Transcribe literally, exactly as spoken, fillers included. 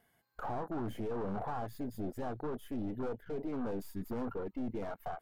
考古学文化是指在过去一个特定的时间和地点反